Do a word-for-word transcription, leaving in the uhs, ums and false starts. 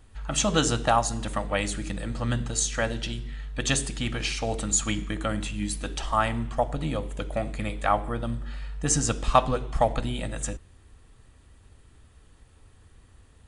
I'm sure there's a thousand different ways we can implement this strategy, but just to keep it short and sweet, we're going to use the time property of the QuantConnect algorithm. This is a public property and it's a